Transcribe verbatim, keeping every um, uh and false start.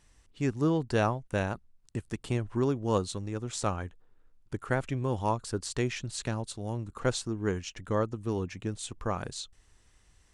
He had little doubt that, if the camp really was on the other side, the crafty Mohawks had stationed scouts along the crest of the ridge to guard the village against surprise.